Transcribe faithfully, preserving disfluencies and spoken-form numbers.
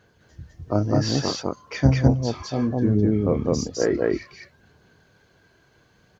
Vanessa cannot undo her mistake.